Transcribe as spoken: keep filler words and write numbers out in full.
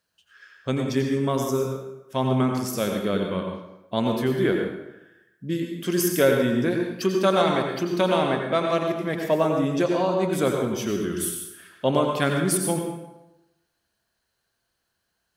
Hani Cem Yılmaz da Fundamentals'taydı galiba. Anlatıyordu ya. Bir turist geldiğinde Sultanahmet, Sultanahmet ben var gitmek falan deyince aa ne güzel konuşuyor diyoruz. Ama kendimiz kon